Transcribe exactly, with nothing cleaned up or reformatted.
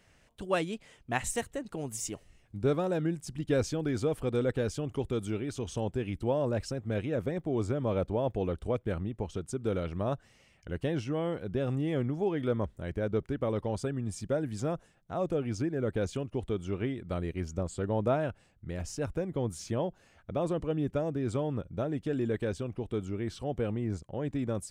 octroyé, mais à certaines conditions. Devant la multiplication des offres de location de courte durée sur son territoire, Lac-Sainte-Marie avait imposé un moratoire pour l'octroi de permis pour ce type de logement. Le quinze juin dernier, un nouveau règlement a été adopté par le conseil municipal visant à autoriser les locations de courte durée dans les résidences secondaires, mais à certaines conditions. Dans un premier temps, des zones dans lesquelles les locations de courte durée seront permises ont été identifiées